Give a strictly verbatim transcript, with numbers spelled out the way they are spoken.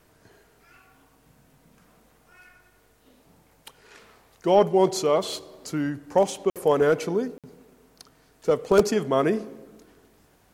God wants us to prosper financially, to have plenty of money,